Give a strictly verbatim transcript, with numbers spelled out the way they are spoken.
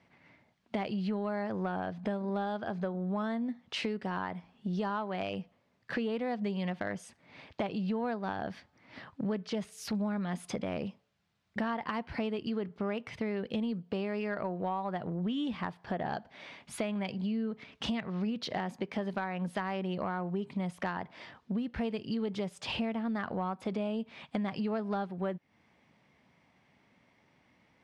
that your love, the love of the one true God, Yahweh, creator of the universe, that your love would just swarm us today. God, I pray that you would break through any barrier or wall that we have put up, saying that you can't reach us because of our anxiety or our weakness, God. We pray that you would just tear down that wall today and that your love would